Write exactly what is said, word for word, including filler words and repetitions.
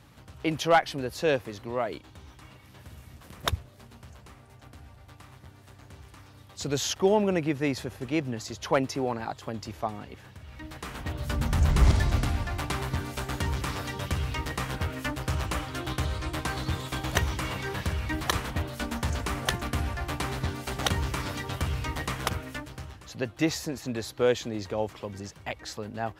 interaction with the turf is great. So the score I'm going to give these for forgiveness is twenty-one out of twenty-five. So the distance and dispersion of these golf clubs is excellent. Now,